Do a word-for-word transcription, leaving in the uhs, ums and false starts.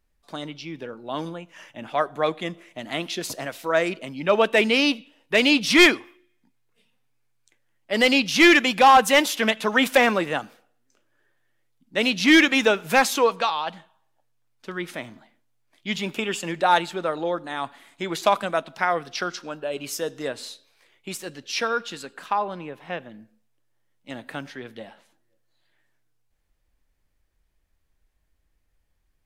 planted you that are lonely and heartbroken and anxious and afraid. And you know what they need? They need you. And they need you to be God's instrument to refamily them. They need you to be the vessel of God to refamily. Eugene Peterson, who died, he's with our Lord now. He was talking about the power of the church one day, and he said this. He said, the church is a colony of heaven in a country of death.